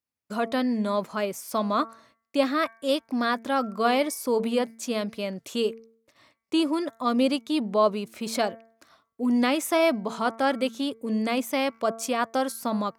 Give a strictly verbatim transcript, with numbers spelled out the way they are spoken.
घटन नभएसम्म, त्यहाँ एक मात्र गैर सोभियत च्याम्पियन थिए, ती हुन् अमेरिकी बबी फिसर, उन्नाइस सय बहत्तरदेखि उन्नाइस सय पच्यात्तरसम्म।